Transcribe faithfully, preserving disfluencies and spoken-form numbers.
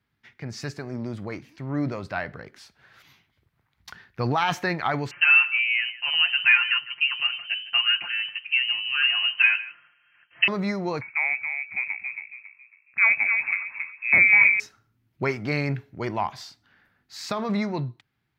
consistently lose weight through those diet breaks. The last thing I will say some of you will weight gain, weight loss. Some of you will